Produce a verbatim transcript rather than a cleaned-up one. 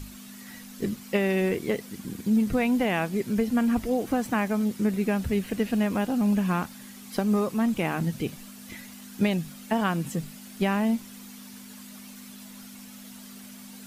Øh, jeg, min pointe er, hvis man har brug for at snakke om Melodi Grand Prix, for det fornemmer jeg, at der er nogen, der har, så må man gerne det. Men, Arantxa, jeg